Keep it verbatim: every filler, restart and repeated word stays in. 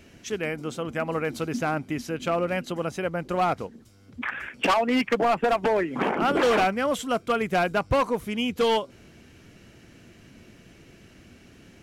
Cedendo salutiamo Lorenzo De Santis. Ciao Lorenzo, buonasera e ben trovato. Ciao Nick, buonasera a voi. Allora, andiamo sull'attualità. È da poco finito